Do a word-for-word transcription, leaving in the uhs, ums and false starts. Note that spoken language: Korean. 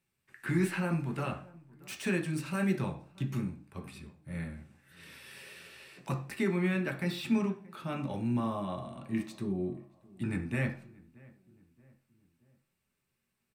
그 사람보다 추천해준 사람이 더 기쁜 법이죠. 예. 어떻게 보면 약간 시무룩한 엄마일지도 있는데